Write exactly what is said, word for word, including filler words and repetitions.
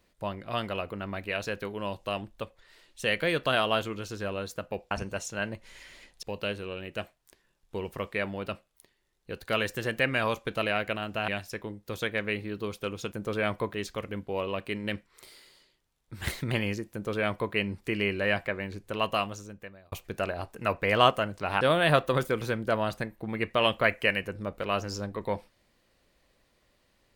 hankalaa, kun nämäkin asiat jo unohtaa, mutta se kai jotain alaisuudessa siellä oli sitä poppaisen tässä näin, niin Spoteisilla oli niitä Bullfrogia ja muita, jotka oli sitten sen Temme Hospitalin aikanaan tähän, ja se kun tuossa kävi jutustelussa sitten tosiaan Kokiscordin puolellakin, niin menin sitten tosiaan Kokin tilille ja kävin sitten lataamassa sen Teme Hospitalin, ja no pelataan nyt vähän. Se on ehdottomasti ollut se, mitä mä oon sitten kumminkin pelannut kaikkia niitä, että mä pelasin sen koko